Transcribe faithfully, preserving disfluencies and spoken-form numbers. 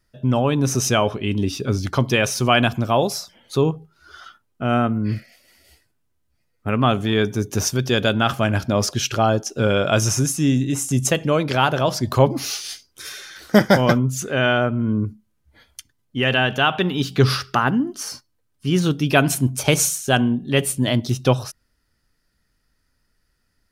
neun ist es ja auch ähnlich. Also die kommt ja erst zu Weihnachten raus, so. Ähm, warte mal, wir, das wird ja dann nach Weihnachten ausgestrahlt. Äh, also es ist die, ist die Z neun gerade rausgekommen. Und ähm, ja, da, da bin ich gespannt, wie so die ganzen Tests dann letztendlich doch